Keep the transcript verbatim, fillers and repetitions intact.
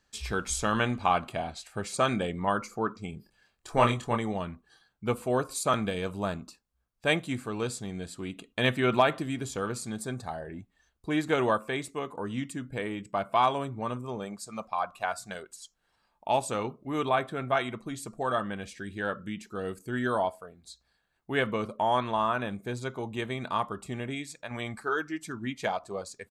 Church Sermon Podcast for Sunday, March fourteenth, twenty twenty-one, the fourth Sunday of Lent. Thank you for listening this week, and if you would like to view the service in its entirety, please go to our Facebook or YouTube page by following one of the links in the podcast notes. Also, we would like to invite you to please support our ministry here at Beech Grove through your offerings. We have both online and physical giving opportunities, and we encourage you to reach out to us if